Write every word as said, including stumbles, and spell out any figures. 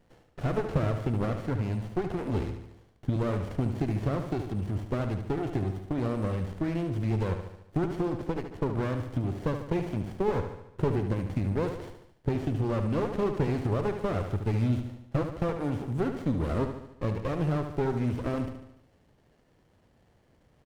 Cover crops and wash your hands frequently. Two large Twin Cities health systems responded Thursday with free online screenings via the virtual clinic programs to assess patients for COVID nineteen risks. Patients will have no copays or other costs if they use Health Partners VirtuWell and mHealth Fairview's on